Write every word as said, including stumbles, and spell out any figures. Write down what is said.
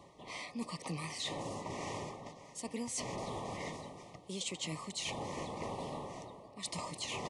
Ну как ты, малыш? Согрелся? Еще чай хочешь? А что хочешь?